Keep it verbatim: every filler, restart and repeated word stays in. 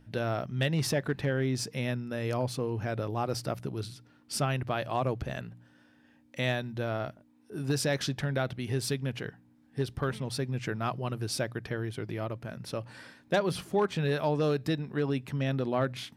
uh, many secretaries, and they also had a lot of stuff that was signed by AutoPen. And uh, this actually turned out to be his signature, his personal signature, not one of his secretaries or the AutoPen. So that was fortunate, although it didn't really command a large